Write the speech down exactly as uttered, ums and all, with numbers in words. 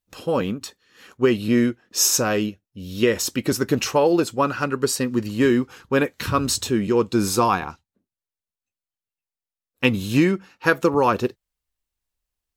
point where you say yes, because the control is one hundred percent with you when it comes to your desire. And you have the right at